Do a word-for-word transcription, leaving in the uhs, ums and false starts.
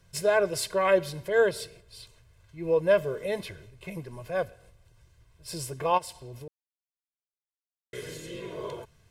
is that of the scribes and Pharisees. You will never enter the kingdom of heaven. This is the gospel of the Lord.